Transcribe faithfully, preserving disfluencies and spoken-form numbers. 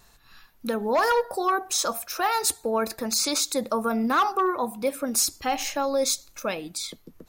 The Royal Corps of Transport consisted of a number of different specialist trades.